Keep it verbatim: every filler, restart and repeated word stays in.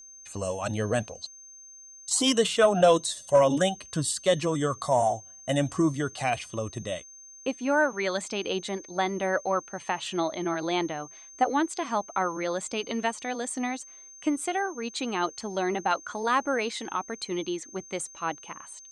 flow on your rentals. See the show notes for a link to schedule your call and improve your cash flow today. If you're a real estate agent, lender, or professional in Orlando that wants to help our real estate investor listeners, consider reaching out to learn about collaboration opportunities with this podcast.